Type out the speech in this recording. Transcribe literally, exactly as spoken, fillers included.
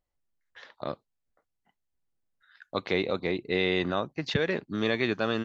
Oh, ok, ok. Eh, no, qué chévere. Mira que yo también